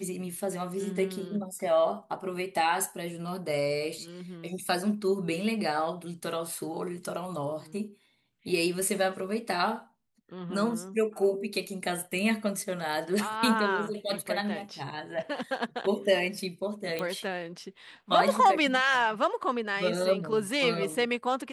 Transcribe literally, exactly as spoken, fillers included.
e me fazer uma visita aqui em Uhum, Maceió, aproveitar as praias do Nordeste. A uhum, gente faz um tour bem legal do litoral sul ao litoral uhum, norte. E aí você vai aproveitar. Não se uhum. preocupe que aqui em casa tem ar-condicionado, então Ah, você pode ficar na minha importante. casa. Importante, importante. Importante. Vamos Pode ficar aqui. combinar, vamos combinar isso, Vamos, inclusive. Você vamos. me conta o que